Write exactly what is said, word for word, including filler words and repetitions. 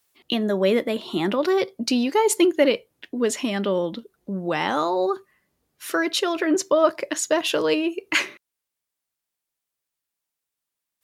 in the way that they handled it. Do you guys think that it was handled well for a children's book, especially?